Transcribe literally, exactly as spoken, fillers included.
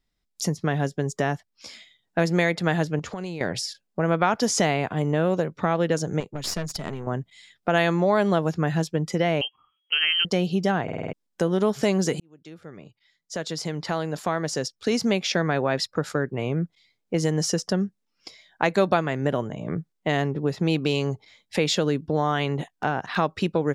since my husband's death. I was married to my husband twenty years. What I'm about to say, I know that it probably doesn't make much sense to anyone, but I am more in love with my husband today the day he died. The little things that he would do for me, such as him telling the pharmacist, please make sure my wife's preferred name is in the system. I go by my middle name. And with me being facially blind, uh, how people